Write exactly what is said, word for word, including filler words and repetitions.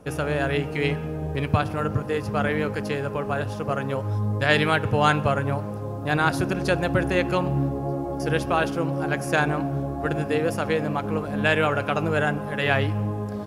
സഭയെ അറിയിക്കുകയും പിന്നെ പാസ്റ്ററിനോട് പ്രത്യേകിച്ച് പറയുകയൊക്കെ ചെയ്തപ്പോൾ പാസ്റ്റർ പറഞ്ഞു ധൈര്യമായിട്ട് പോകാൻ പറഞ്ഞു. ഞാൻ ആശുപത്രിയിൽ ചെന്നപ്പോഴത്തേക്കും സുരേഷ് പാസ്റ്ററും അലക്സാനും ഇവിടുത്തെ ദൈവസഭയിൽ നിന്ന് മക്കളും എല്ലാവരും അവിടെ കടന്നു വരാൻ ഇടയായി.